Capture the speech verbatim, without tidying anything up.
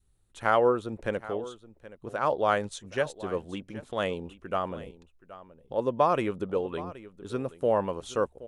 towers and pinnacles, with outlines suggestive of leaping flames predominate, while the body of the building is in the form of a circle.